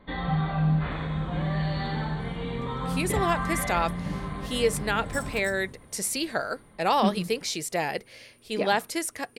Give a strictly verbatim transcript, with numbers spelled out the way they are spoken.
He's a lot pissed off. He is not prepared to see her at all. Mm-hmm. He thinks she's dead. He yeah. left his